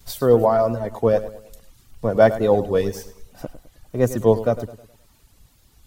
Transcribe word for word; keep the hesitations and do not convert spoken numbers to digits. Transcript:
for a while, and then I quit. Went back to the old ways. I guess they both got their